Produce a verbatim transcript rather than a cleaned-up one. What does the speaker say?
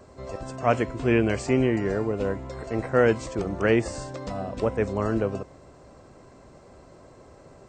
If it's a project completed in their senior year where they're encouraged to embrace uh, what they've learned over the